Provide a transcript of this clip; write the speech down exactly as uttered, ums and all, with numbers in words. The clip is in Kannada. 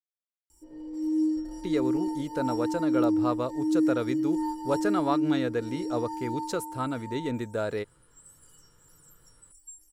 ಟಿಯವರು ಈತನ ವಚನಗಳ ಭಾವ ಉಚ್ಚತರವಿದ್ದು ವಚನವಾಙ್ಮಯದಲ್ಲಿ ಅವಕ್ಕೆ ಉಚ್ಛಸ್ಥಾನವಿದೆ ಎಂದಿದ್ದಾರೆ.